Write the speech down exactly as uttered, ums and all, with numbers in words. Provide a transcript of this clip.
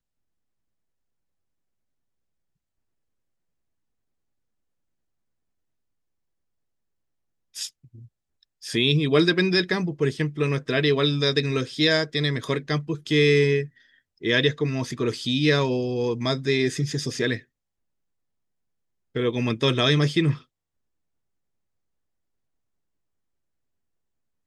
Sí, igual depende del campus. Por ejemplo, en nuestra área, igual la tecnología tiene mejor campus que eh, áreas como psicología o más de ciencias sociales. Pero como en todos lados, imagino.